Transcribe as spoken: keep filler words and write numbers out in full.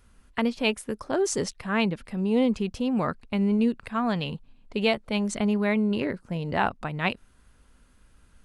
And it takes the closest kind of community teamwork in the newt colony to get things anywhere near cleaned up by night.